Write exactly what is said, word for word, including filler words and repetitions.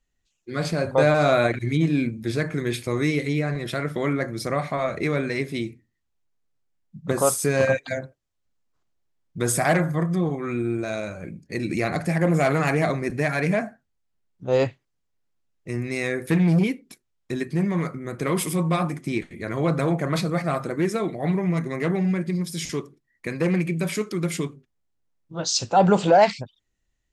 المشهد ده بس جميل بشكل مش طبيعي، يعني مش عارف اقول لك بصراحة ايه ولا ايه فيه. افتكرت بس افتكرت بس عارف برضو ال... ال... يعني اكتر حاجة انا زعلان عليها او متضايق عليها، ايه. ان فيلم هيت الاتنين ما, ما طلعوش قصاد بعض كتير. يعني هو ده هو كان مشهد واحد على ترابيزة، وعمره ما ما جابهم هما الاتنين في نفس الشوت. كان دايما يجيب ده في شوت وده في شوت. بس اتقابلوا في الاخر.